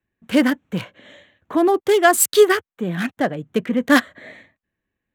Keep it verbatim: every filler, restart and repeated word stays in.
手だって、この手が好きだってあんたが言ってくれた。